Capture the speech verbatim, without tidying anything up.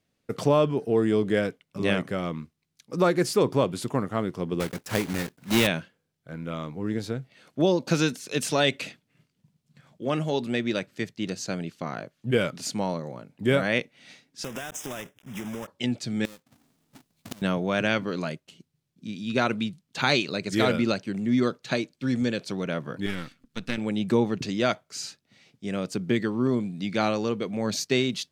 a club or you'll get yeah. like um like it's still a club. It's the Corner Comedy Club, but like a tight knit. Yeah. And um, what were you gonna say? Well, because it's it's like one holds maybe like fifty to seventy-five. Yeah. The smaller one. Yeah. Right. So that's like your more intimate. You know, whatever. Like you, you got to be tight. Like it's yeah. got to be like your New York tight three minutes or whatever. Yeah. But then when you go over to Yucks, you know, it's a bigger room. You got a little bit more stage